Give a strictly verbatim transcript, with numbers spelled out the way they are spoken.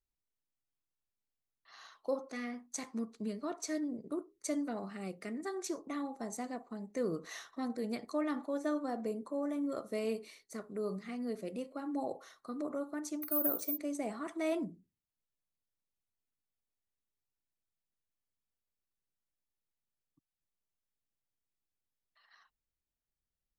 Cô ta chặt một miếng gót chân, đút chân vào hài, cắn răng chịu đau và ra gặp hoàng tử. Hoàng tử nhận cô làm cô dâu và bế cô lên ngựa về. Dọc đường hai người phải đi qua mộ, có một đôi con chim câu đậu trên cây rẻ hót lên.